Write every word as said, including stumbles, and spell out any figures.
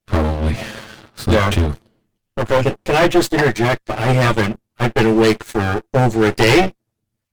Probably. So yeah. Too. Okay. Can I just interject? I haven't. I've been awake for over a day,